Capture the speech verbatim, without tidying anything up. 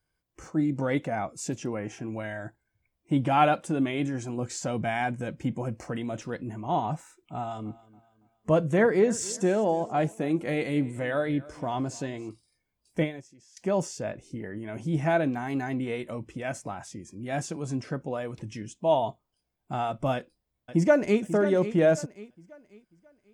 pre-breakout situation where he got up to the majors and looked so bad that people had pretty much written him off. Um, but there is still, I think, a, a very promising fantasy skill set here. You know, he had a nine ninety-eight O P S last season. Yes, it was in triple A with the juiced ball, uh, but he's got an eight thirty O P S.